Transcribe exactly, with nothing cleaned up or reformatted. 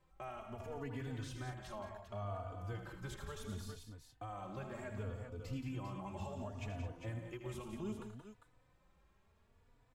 Uh, before we get into Smack Talk, uh, the, this Christmas, uh, Linda had the, the T V on on the Hallmark Channel, and it was a Luke